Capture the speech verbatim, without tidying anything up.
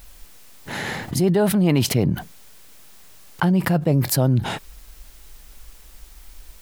Sie dürfen hier nicht hin. Annika Bengtsson,